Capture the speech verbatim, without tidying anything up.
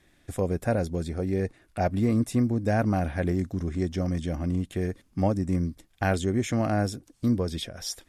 متفاوت‌تر از بازی‌های قبلی این تیم بود در مرحله گروهی جام جهانی که ما دیدیم. ارزیابی شما از این بازی چه است؟